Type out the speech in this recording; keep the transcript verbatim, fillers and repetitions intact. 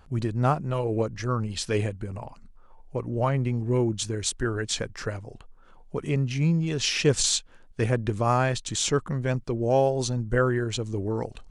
We did not know what journeys they had been on, what winding roads their spirits had traveled, what ingenious shifts they had devised to circumvent the walls and barriers of the world.